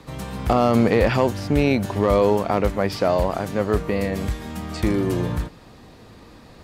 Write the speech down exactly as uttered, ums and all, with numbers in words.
Um, it helps me grow out of my shell. I've never been to